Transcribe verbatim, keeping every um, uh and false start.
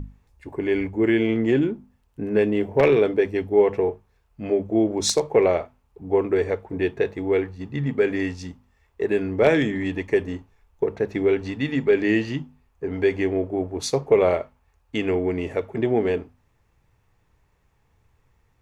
cukalel gurel ngel nani holla mbege goto mo goobu sokola gondo e hakkunde tatiwalji ɗiɗi ɓaleji. eɗen mbawi wiide kadi ko tatiwalji ɗiɗi ɓaleji mbege mo goobu sokola ino woni hakkunde mumen.